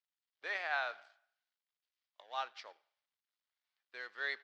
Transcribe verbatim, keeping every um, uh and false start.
they have a lot of trouble. They're very